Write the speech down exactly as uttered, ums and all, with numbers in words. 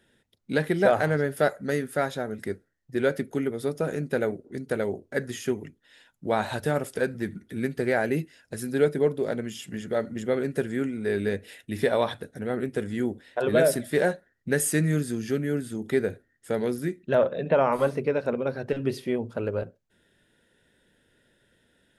لكن لا، انا صح. ما ينفع ما ينفعش اعمل كده دلوقتي. بكل بساطه، انت لو انت لو قد الشغل وهتعرف تقدم اللي انت جاي عليه. اصل دلوقتي برضو انا مش مش بعمل مش بعمل انترفيو ل- ل- لفئه واحده، انا بعمل انترفيو خلي لنفس بالك، الفئه، ناس سينيورز وجونيورز وكده، فاهم قصدي؟ لو انت لو عملت كده خلي بالك هتلبس فيهم، خلي بالك.